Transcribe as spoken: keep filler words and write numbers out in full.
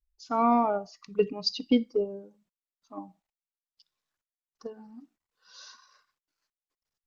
Ça, euh, c'est complètement stupide de, enfin, de-